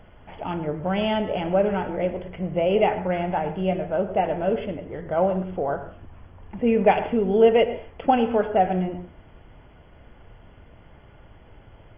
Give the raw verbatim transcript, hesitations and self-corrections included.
on your brand and whether or not you're able to convey that brand idea and evoke that emotion that you're going for. So you've got to live it twenty-four seven and